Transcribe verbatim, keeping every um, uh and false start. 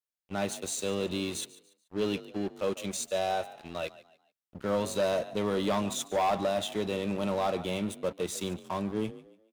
nice facilities, really cool coaching staff, and like girls that they were a young squad last year. They didn't win a lot of games, but they seemed hungry.